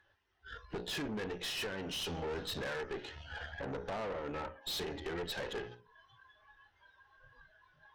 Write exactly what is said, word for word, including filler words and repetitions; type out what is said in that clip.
The two men exchanged some words in Arabic, and the bar owner seemed irritated.